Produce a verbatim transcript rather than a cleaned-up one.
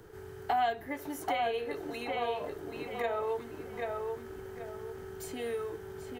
Uh, Christmas Day, uh, Christmas we, Day will, we will go, go, go to, to